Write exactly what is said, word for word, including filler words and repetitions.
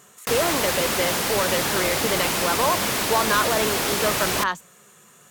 scaling their business or their career to the next level while not letting the ego from past